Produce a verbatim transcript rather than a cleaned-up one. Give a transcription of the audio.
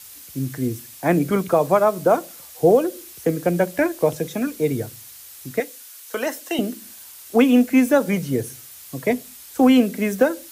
increase, and it will cover up the whole semiconductor cross-sectional area. Okay, so let's think we increase the V G S. Okay, so we increase the